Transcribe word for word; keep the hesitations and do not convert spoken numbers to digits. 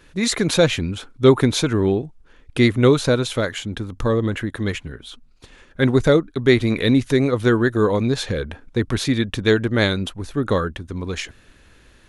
These concessions, though considerable, gave no satisfaction to the parliamentary commissioners, and without abating anything of their rigour on this head, they proceeded to their demands with regard to the militia.